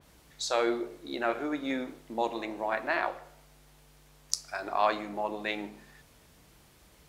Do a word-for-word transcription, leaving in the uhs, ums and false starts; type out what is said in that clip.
So, you know, who are you modeling right now? And are you modeling